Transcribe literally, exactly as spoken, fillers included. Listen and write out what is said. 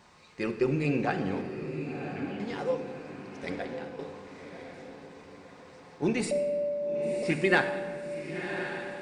Tiene usted un engaño. Engañado. Está engañado. Un disciplina.